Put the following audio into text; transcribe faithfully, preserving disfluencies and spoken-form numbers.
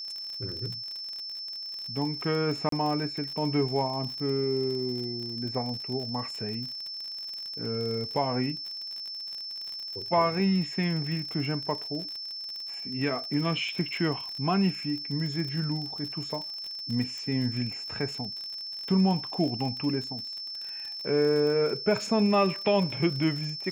Mhm. Donc, euh, ça m'a laissé le temps de voir un peu les alentours, Marseille, euh, Paris. Ok. Paris, c'est une ville que j'aime pas trop. Il y a une architecture magnifique, musée du Louvre et tout ça, mais c'est une ville stressante. Tout le monde court dans tous les sens. Euh, personne n'a le temps de, de visiter